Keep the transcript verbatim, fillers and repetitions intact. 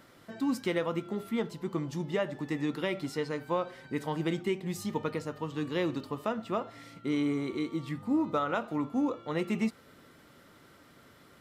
Tous qui allait avoir des conflits un petit peu comme Jubia du côté de Grey qui essaie à chaque fois d'être en rivalité avec Lucy pour pas qu'elle s'approche de Grey ou d'autres femmes, tu vois. Et, et, et du coup, ben là pour le coup, on a été déçus.